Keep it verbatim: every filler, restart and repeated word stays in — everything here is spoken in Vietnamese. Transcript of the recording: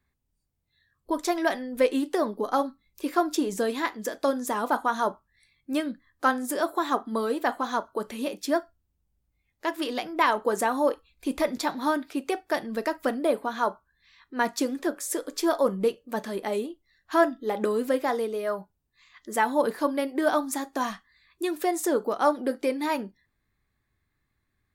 Cuộc tranh luận về ý tưởng của ông thì không chỉ giới hạn giữa tôn giáo và khoa học, nhưng còn giữa khoa học mới và khoa học của thế hệ trước. Các vị lãnh đạo của giáo hội thì thận trọng hơn khi tiếp cận với các vấn đề khoa học, mà chứng thực sự chưa ổn định vào thời ấy, hơn là đối với Galileo. Giáo hội không nên đưa ông ra tòa, nhưng phiên xử của ông được tiến hành